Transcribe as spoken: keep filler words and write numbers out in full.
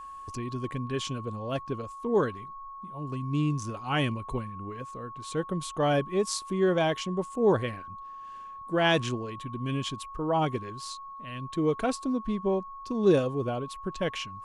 to the condition of an elective authority, the only means that I am acquainted with are to circumscribe its sphere of action beforehand, gradually to diminish its prerogatives, and to accustom the people to live without its protection.